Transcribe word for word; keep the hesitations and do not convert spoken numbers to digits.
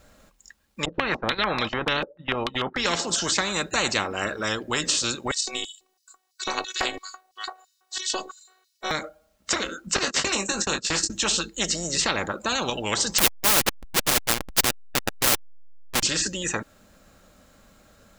你为什么让我们觉得有有必要付出相应的代价来来维持维持你更好的待遇嘛？所以说，呃，这个这个清零政策其实就是一级一级下来的。当然我，我我是歧视第一层。